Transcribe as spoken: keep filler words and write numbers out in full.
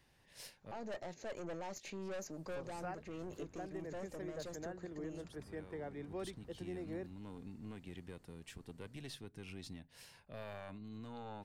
All the effort in the last three years will go down the drain if they reverse the measures too quickly. Многие ребята чего-то добились в этой жизни, но